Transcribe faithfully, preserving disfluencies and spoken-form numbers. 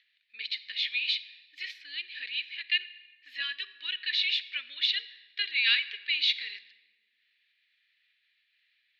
مےٚ چھِ تشویش زِ سٲنۍ حریف ہٮ۪کن زیادٕ پُرکشش پرموشن تہٕ رعایتہٕ پیش کٔرِتھ۔